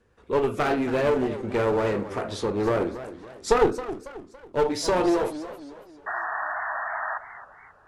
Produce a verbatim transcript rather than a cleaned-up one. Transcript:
A lot of value there, and then you can go away and practice on your own. So, I'll be signing off